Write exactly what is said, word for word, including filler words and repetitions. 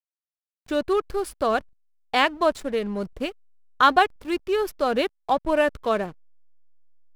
চতুর্থ স্তর এক বছরের মধ্যে আবার তৃতীয় স্তরের অপরাধ করা।